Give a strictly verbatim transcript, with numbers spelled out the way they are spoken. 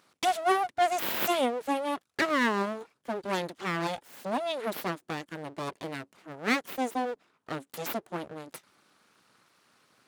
"It won't be the same thing at all," complained Polly, flinging herself back on the bed in a paroxysm of disappointment.